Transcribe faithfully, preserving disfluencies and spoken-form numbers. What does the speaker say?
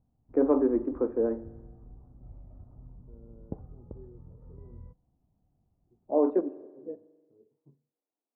Quelles sont tes équipes préférées? Ah, ok.